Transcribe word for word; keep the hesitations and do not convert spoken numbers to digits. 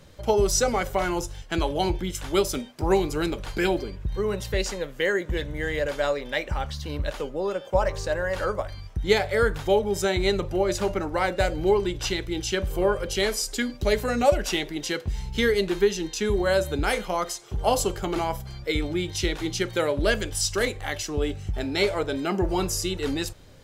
Polo semifinals, and the Long Beach Wilson Bruins are in the building. Bruins facing a very good Murrieta Valley Nighthawks team at the Willett Aquatic Center in Irvine. Yeah, Eric Vogelzang and the boys hoping to ride that Moore League championship for a chance to play for another championship here in Division two, whereas the Nighthawks also coming off a league championship, their eleventh straight actually, and they are the number one seed in this